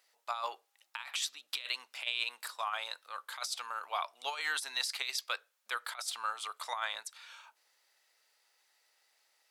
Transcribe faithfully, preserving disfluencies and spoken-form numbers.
about actually getting paying client or customer, well, lawyers in this case, but their customers or clients,